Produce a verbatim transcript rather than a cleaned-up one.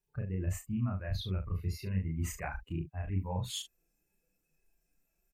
della stima verso la professione degli scacchi arrivò